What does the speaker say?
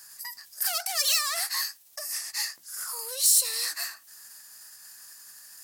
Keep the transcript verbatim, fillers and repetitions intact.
好讨厌，好危险呀！